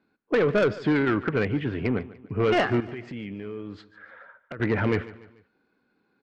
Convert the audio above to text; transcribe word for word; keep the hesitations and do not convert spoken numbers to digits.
Well, yeah, without his suit or kryptonite, he's just a human who, has, yeah. who basically knows, I forget how many